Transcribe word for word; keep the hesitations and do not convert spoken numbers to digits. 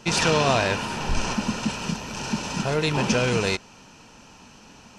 He's still alive. Holy majoli.